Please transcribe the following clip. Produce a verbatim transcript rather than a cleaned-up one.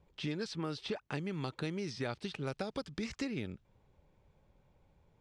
Chances منٛز چھ امہ مقٲمی ضیافتٕچ لطافت بہترین۔